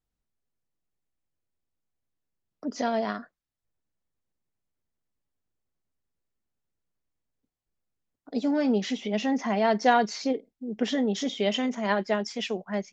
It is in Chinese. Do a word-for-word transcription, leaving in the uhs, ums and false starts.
不知道呀。因为你是学生才要交七不是，你是学生才要交七十五块钱。